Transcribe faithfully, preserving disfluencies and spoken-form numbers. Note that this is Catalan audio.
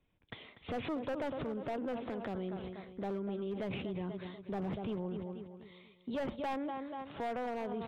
S'ha soltat els frontals dels tancaments, d'alumini, d'eixida, de vestíbul. I estan fora de la